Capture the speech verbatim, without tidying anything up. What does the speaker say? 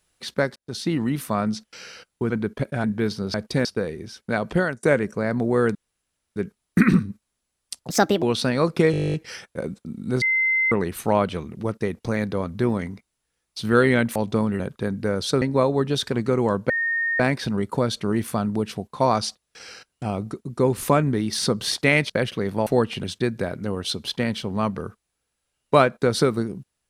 expect to see refunds with independent business at ten days. Now, parenthetically, I'm aware that some people were saying, okay, uh, this is really fraudulent, what they'd planned on doing. It's very unfortunate. And uh, so, well, we're just going to go to our banks and request a refund, which will cost uh, GoFundMe substantial, especially if all fortunate did that, and there were a substantial number. But uh, so the